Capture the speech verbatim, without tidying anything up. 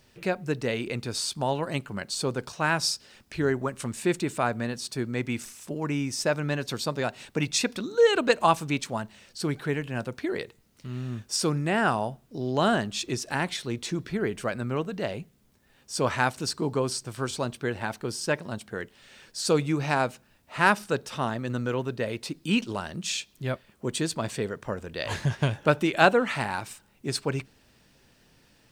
up the day into smaller increments. So the class period went from fifty-five minutes to maybe forty-seven minutes or something like that. But he chipped a little bit off of each one. So he created another period. Mm. So now lunch is actually two periods right in the middle of the day. So half the school goes to the first lunch period, half goes to the second lunch period. So you have half the time in the middle of the day to eat lunch, yep. which is my favorite part of the day. But the other half is what he